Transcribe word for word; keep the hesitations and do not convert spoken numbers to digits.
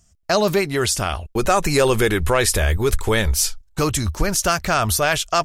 Elevate your style without the elevated price tag with Quince. Go to quince dot com slash